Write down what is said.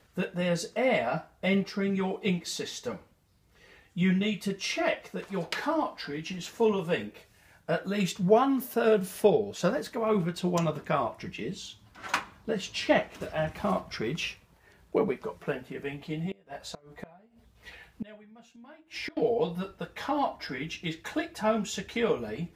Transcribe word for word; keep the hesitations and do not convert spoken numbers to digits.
that there's air entering your ink system. You need to check that your cartridge is full of ink, at least one third full. So let's go over to one of the cartridges. Let's check that our cartridge, well, we've got plenty of ink in here, that's okay. Now we must make sure that the cartridge is clicked home securely